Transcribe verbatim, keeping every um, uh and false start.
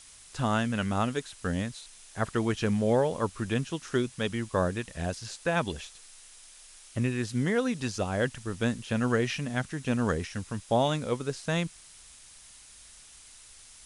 time, and amount of experience, after which a moral or prudential truth may be regarded as established. And it is merely desired to prevent generation after generation from falling over the same